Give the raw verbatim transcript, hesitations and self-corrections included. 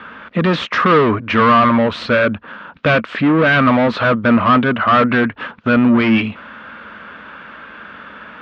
"It is true," Geronimo said, "that few animals have been hunted harder than we."